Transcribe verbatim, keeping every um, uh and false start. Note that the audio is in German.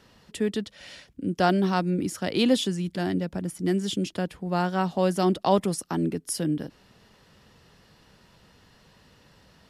getötet. Dann haben israelische Siedler in der palästinensischen Stadt Huwara Häuser und Autos angezündet.